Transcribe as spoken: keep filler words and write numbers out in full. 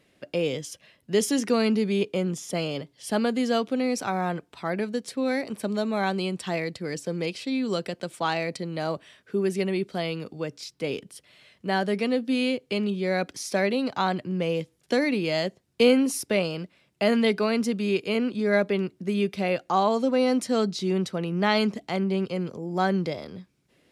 Ace. This is going to be insane. Some of these openers are on part of the tour and some of them are on the entire tour, so make sure you look at the flyer to know who is going to be playing which dates. Now, they're going to be in Europe starting on May thirtieth in Spain, and they're going to be in Europe and the U K all the way until June twenty-ninth, ending in London.